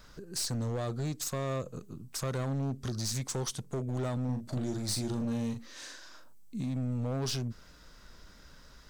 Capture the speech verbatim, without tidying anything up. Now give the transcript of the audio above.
се налага и това, това реално предизвиква още по-голямо поляризиране и може